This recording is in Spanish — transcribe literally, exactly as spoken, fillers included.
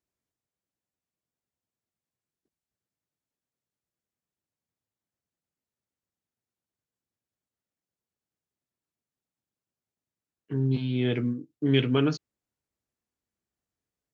Mi herm mi hermana